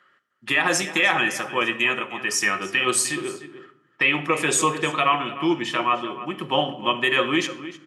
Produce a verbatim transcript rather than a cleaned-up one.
guerras internas, sacou? Ali dentro acontecendo. Eu tenho, eu tenho um professor que tem um canal no YouTube chamado, muito bom, o nome dele é Luiz,